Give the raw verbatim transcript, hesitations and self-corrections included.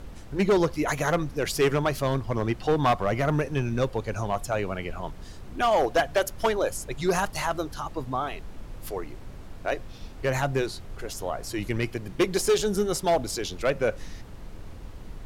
Let me go look. The, I got them. They're saved on my phone. Hold on. Let me pull them up. Or I got them written in a notebook at home. I'll tell you when I get home. No, that that's pointless. Like, you have to have them top of mind for you, right? You got to have those crystallized so you can make the big decisions and the small decisions, right? The